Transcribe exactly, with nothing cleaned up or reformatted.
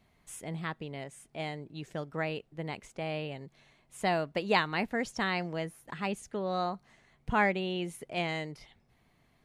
and happiness, and you feel great the next day. And so, but yeah, my first time was high school parties, and